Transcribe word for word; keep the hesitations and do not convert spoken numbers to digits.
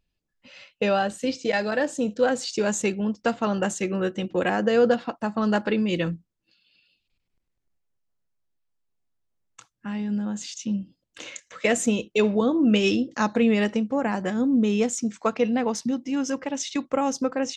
Eu assisti. Agora sim, tu assistiu a segunda, tu tá falando da segunda temporada, eu da, tá falando da primeira. Ai, eu não assisti. Porque assim, eu amei a primeira temporada, amei, assim, ficou aquele negócio, meu Deus, eu quero assistir o próximo, eu quero assistir